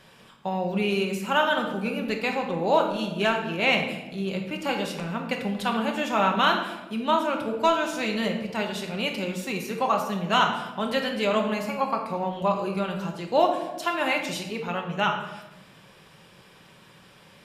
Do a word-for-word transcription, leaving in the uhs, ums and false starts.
어, 우리 사랑하는 고객님들께서도 이 이야기에 이 에피타이저 시간에 함께 동참을 해주셔야만 입맛을 돋궈줄 수 있는 에피타이저 시간이 될 수 있을 것 같습니다. 언제든지 여러분의 생각과 경험과 의견을 가지고 참여해 주시기 바랍니다.